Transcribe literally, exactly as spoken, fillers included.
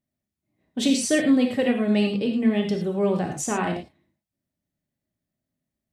Well, she certainly could have remained ignorant of the world outside.